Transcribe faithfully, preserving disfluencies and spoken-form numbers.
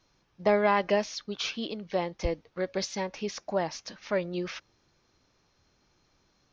The ragas which he invented represent his quest for new freedom.